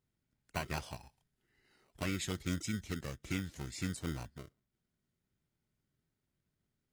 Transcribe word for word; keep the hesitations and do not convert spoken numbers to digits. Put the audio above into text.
大家好，欢迎收听今天的天府新村栏目。